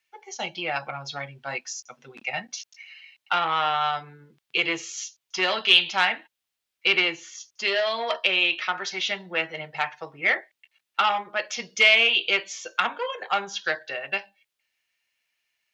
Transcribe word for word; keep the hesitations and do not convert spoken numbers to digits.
had this idea when I was riding bikes over the weekend. Um, it is still game time. It is still a conversation with an impactful leader. Um, but today it's, I'm going unscripted.